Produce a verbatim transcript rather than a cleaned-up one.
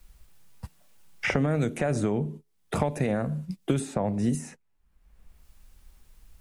Chemin de Cazaux, trente et un, deux cent dix